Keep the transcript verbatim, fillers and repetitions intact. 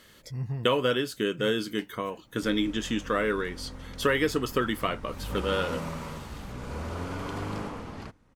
Mm-hmm. Oh, that is good. That is a good call. Because then you can just use dry erase. So I guess it was thirty-five bucks for the